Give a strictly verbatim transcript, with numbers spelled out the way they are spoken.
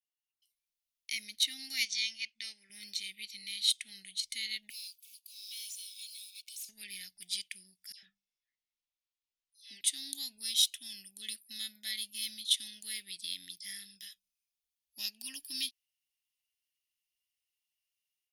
Emicungwa egyengedde obulungi ebiri n'ekitundu giteereddwa ku mmeeza abaana abatasobolera kugituuka. Omucungwa ogw'ekitundu guli ku mabbali g'emicungwa ebiri emiramba. Waggulu ku